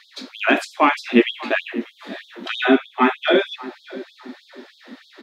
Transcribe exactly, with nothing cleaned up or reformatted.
So that's quite a heavy battery. Um, I know that